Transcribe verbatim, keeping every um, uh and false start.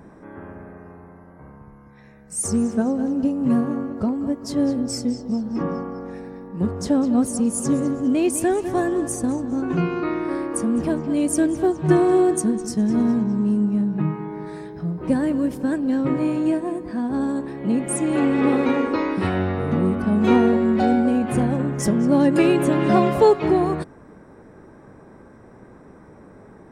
是否很驚訝講不出說話？沒錯，我是說你想分手嗎？尋給你幸福都就像綿羊，何解會反咬你一下？你知嗎？回頭望見你走，從來未曾幸福過。